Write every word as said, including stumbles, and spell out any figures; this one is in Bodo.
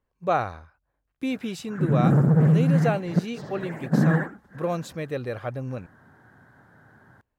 बा! पि भि सिन्धुआ नैरोजा नैजि अलिम्पिक्सआव ब्र'न्ज मेडेल देरहादोंमोन।